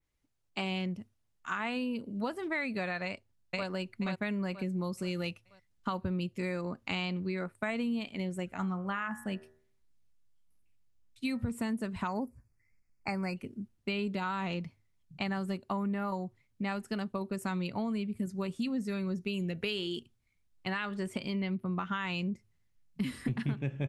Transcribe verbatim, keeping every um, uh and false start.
and I wasn't very good at it, but like my friend like is mostly like helping me through, and we were fighting it, and it was like on the last like few percents of health, and like they died, and I was like, oh no, now it's gonna focus on me only, because what he was doing was being the bait, and I was just hitting him from behind.